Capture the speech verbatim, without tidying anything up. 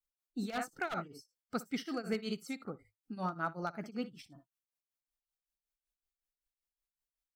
«Я справлюсь», — поспешила заверить свекровь, но она была категорична.